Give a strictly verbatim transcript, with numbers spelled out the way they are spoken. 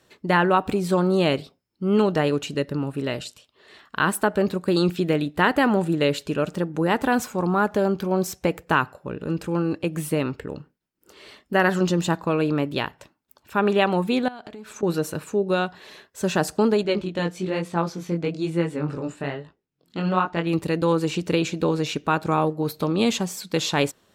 de a lua prizonieri, nu de a-i ucide pe movilești. Asta pentru că infidelitatea movileștilor trebuia transformată într-un spectacol, într-un exemplu. Dar ajungem și acolo imediat. Familia movilă refuză să fugă, să-și ascundă identitățile sau să se deghizeze în vreun fel. În noaptea dintre douăzeci și trei și douăzeci și patru august o mie șase sute șaisprezece,